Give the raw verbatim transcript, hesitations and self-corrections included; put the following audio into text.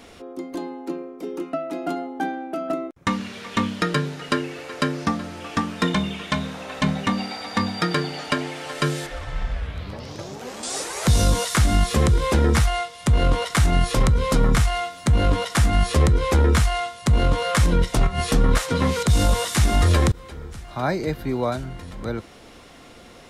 Hi everyone, well,